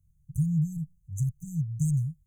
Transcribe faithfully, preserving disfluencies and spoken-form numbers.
ଗମ୍ଭୀର ଜାତୀୟ ଉଦ୍ୟାନ